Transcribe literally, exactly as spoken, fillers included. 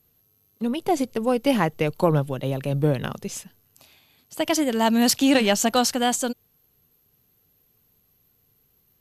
No mitä sitten voi tehdä, ettei ole kolmen vuoden jälkeen burnoutissa? Sitä käsitellään myös kirjassa, koska tässä on